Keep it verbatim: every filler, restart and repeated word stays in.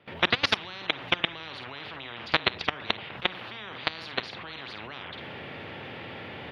The days of landing thirty miles away from your intended target in fear of hazardous craters and rocks